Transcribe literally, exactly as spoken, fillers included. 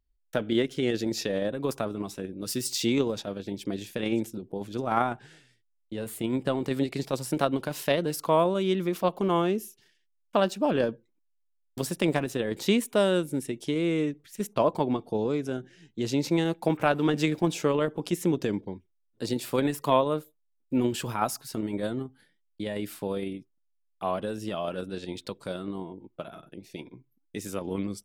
sabia quem a gente era, gostava do nosso, nosso estilo, achava a gente mais diferente do povo de lá. E assim, então teve um dia que a gente tava só sentado no café da escola e ele veio falar com nós. Falar, tipo, olha, vocês têm cara de ser artistas, não sei o quê, vocês tocam alguma coisa? E a gente tinha comprado uma Dig Controller há pouquíssimo tempo. A gente foi na escola, num churrasco, se eu não me engano, e aí foi horas e horas da gente tocando pra, enfim, esses alunos